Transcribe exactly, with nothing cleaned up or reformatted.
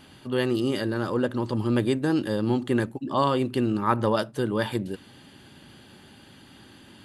برضه يعني ايه اللي انا اقول لك نقطه مهمه جدا، آه، ممكن اكون اه يمكن عدى وقت الواحد